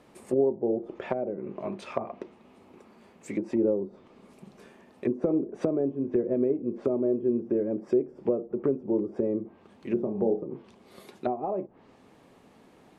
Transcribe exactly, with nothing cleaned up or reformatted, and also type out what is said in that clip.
four bolt pattern on top. If you can see those. In some some engines they're M eight, and some engines they're M six, but the principle is the same. You just unbolt them. Now I like